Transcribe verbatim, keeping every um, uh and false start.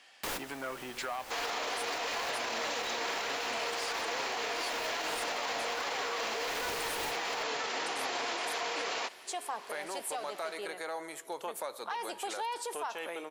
even though he dropped Ce fac? Păi nu, fămătarii cred că erau mici copii față de băncile astea.